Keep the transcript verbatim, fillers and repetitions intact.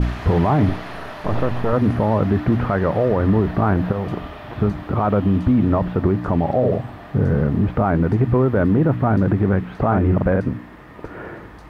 på vejen, og så sørger den for, at hvis du trækker over imod stregen, så, så retter den bilen op, så du ikke kommer over øh, stregen. Og det kan både være midterstregen, og det kan være stregen i rabatten.